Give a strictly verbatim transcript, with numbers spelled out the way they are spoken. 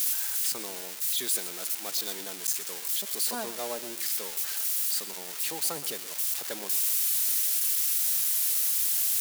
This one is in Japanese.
その中世の街並みなんですけど、ちょっと外側に行くと、はい、その共産圏の建物